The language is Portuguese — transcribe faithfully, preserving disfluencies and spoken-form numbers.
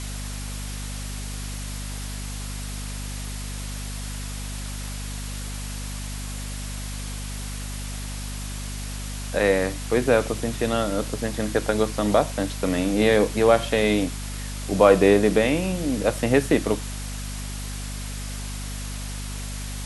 É, pois é, eu tô sentindo, eu tô sentindo que ele tá gostando bastante também. E eu, eu achei o boy dele bem, assim, recíproco.